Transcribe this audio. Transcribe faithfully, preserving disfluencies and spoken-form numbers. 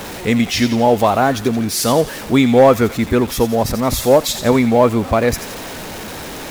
emitido um alvará de demolição. O imóvel que, pelo que o senhor mostra nas fotos, é um imóvel, parece